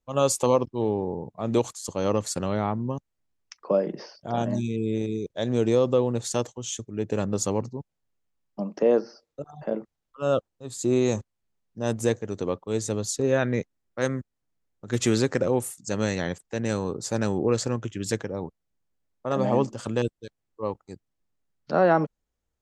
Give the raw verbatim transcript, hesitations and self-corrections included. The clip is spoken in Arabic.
وانا يا اسطى برضه عندي اخت صغيره في ثانويه عامه، كويس، يعني تمام. علمي رياضه، ونفسها تخش كليه الهندسه برضه. ممتاز. حلو. انا نفسي ايه انها تذاكر وتبقى كويسه، بس هي يعني فاهم، ما كانتش بذاكر قوي في زمان، يعني في تانية ثانوي واولى ثانوي ما كانتش بذاكر قوي، فانا تمام. بحاولت اخليها تذاكر بقى وكده. لا يا عم،